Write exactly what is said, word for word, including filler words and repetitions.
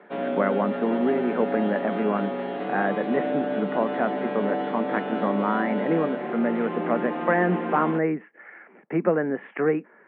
where I want. So we're really hoping that everyone uh, that listens to the podcast, people that contact us online, anyone that's familiar with the project, friends, families, people in the street,